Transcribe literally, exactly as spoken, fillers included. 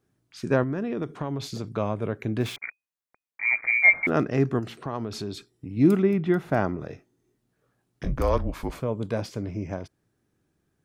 See, there are many of the promises of God that are conditional on Abram's promises. You lead your family, and God will fulfill the destiny he has.